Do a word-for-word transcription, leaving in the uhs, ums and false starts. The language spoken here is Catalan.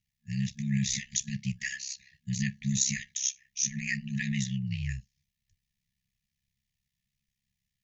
A les poblacions petites, les actuacions solien durar més d'un dia.